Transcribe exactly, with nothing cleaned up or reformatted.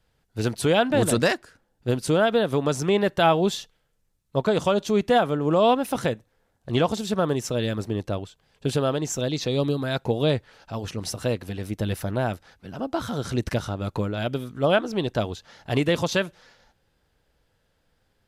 וזה מצוין בעיניי. הוא צודק. זה מצוין בעיניי, והוא מזמין את הארוש. אוקיי, יכול להיות שהוא איתה, אבל הוא לא מפחד. אני לא חושב שמאמן ישראלי היה מזמין את הארוש. אני חושב שמאמן ישראלי שהיום יום היה קורא, הארוש לא משחק, ולויטה לפניו, ולמה בכר החליט ככה והכל? היה, לא היה מזמין את הארוש. אני די חושב...